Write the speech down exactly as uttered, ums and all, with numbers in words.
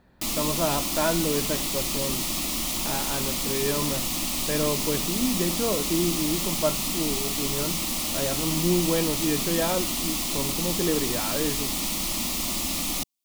estamos adaptando esa actuación a, a nuestro idioma. Pero pues sí, de hecho, sí, sí, comparto tu opinión. Allá son muy buenos y de hecho ya son como celebridades.